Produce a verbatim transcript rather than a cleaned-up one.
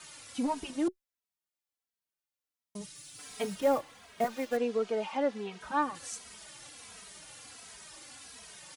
You won't be new and guilt. Everybody will get ahead of me in class.